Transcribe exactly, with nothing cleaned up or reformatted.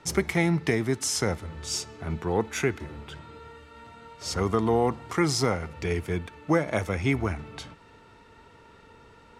became David's servants and brought tribute. So the Lord preserved David wherever he went.